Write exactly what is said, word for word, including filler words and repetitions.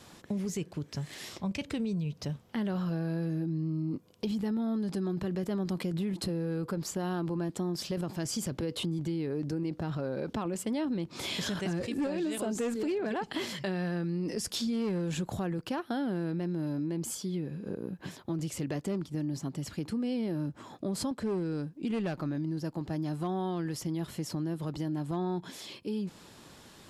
On vous écoute. En quelques minutes. Alors, euh, évidemment, on ne demande pas le baptême en tant qu'adulte, euh, comme ça, un beau matin, on se lève. Enfin, si, ça peut être une idée euh, donnée par, euh, par le Seigneur, mais... Le Saint-Esprit peut agir. Le Saint-Esprit, aussi. Voilà. euh, ce qui est, euh, je crois, le cas, hein, même, euh, même si euh, on dit que c'est le baptême qui donne le Saint-Esprit et tout, mais euh, on sent qu'il euh, est là quand même. Il nous accompagne avant, le Seigneur fait son œuvre bien avant, et...